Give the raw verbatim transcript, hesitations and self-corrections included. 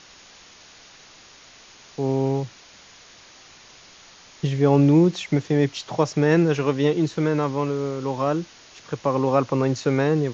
Oh. Je vais en août, je me fais mes petites trois semaines, je reviens une semaine avant le- l'oral. Je prépare l'oral pendant une semaine et